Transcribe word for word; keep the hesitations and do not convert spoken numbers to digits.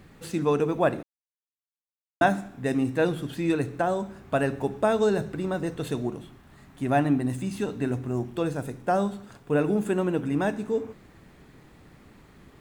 silvagropecuarios, además de administrar un subsidio del Estado para el copago de las primas de estos seguros, que van en beneficio de los productores afectados por algún fenómeno climático